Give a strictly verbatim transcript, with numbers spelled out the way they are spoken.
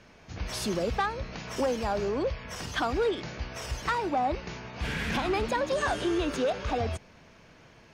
许维芳、魏妙如、佟丽、艾文，台南将军好音乐节还有。